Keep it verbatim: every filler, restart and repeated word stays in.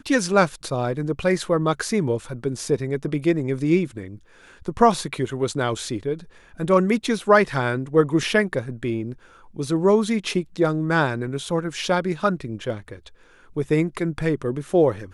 Katya's left side, in the place where Maximov had been sitting at the beginning of the evening. The prosecutor was now seated, and on Mitya's right hand, where Grushenka had been, was a rosy-cheeked young man in a sort of shabby hunting jacket, with ink and paper before him.